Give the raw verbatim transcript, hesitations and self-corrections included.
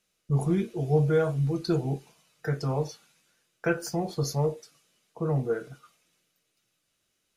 Rue Robert Bottereau, quatorze, quatre cent soixante Colombelles